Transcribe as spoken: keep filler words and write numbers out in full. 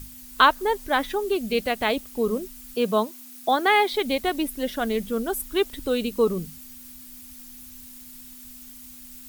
আপনার প্রাসঙ্গিক data type করুন এবং অনায়াসে ডেটা বিশ্লেষণের জন্য স্ক্রিপ্ট তৈরি করুন।